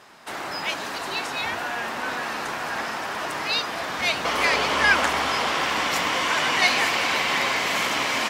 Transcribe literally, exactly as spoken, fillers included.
Hey, does Matthias here? Me? Hey, yeah, you go. Oh, there you are.